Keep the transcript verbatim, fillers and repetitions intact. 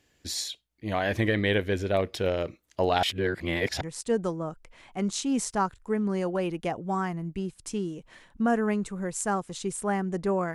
You know, I think I made a visit out to Alaska. Understood the look, and she stalked grimly away to get wine and beef tea, muttering to herself as she slammed the door.